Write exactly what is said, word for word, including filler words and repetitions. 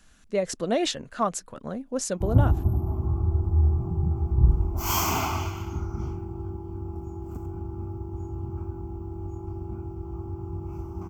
The explanation, consequently, was simple enough.